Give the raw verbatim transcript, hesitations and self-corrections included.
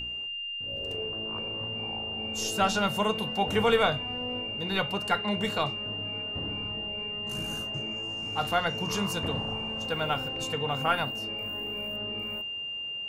Сега ще ме фърнат от покрива ли, бе? Миналия път как ме убиха? А това е ме кученцето. Ще, ме нах... ще го нахранят.